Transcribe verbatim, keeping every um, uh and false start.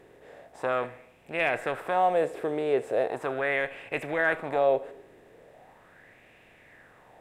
So yeah, so film is, for me, it's a, it's a way, it's where I can go